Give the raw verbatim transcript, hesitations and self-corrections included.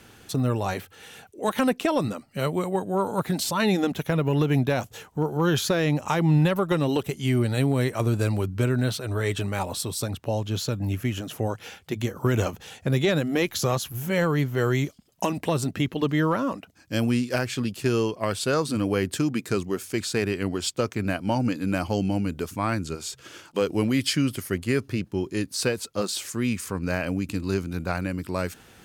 in their life, we're kind of killing them. We're, we're, we're consigning them to kind of a living death. We're, we're saying, I'm never going to look at you in any way other than with bitterness and rage and malice. Those things Paul just said in Ephesians four to get rid of. And again, it makes us very, very unpleasant people to be around. And we actually kill ourselves in a way, too, because we're fixated and we're stuck in that moment, and that whole moment defines us. But when we choose to forgive people, it sets us free from that, and we can live in a dynamic life.